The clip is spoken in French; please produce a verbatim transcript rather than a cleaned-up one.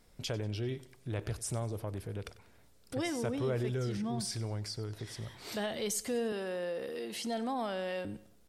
challenger la pertinence de faire des feuilles de temps. Oui, ça oui, peut aller là aussi loin que ça, effectivement. Ben, est-ce que, euh, finalement, euh,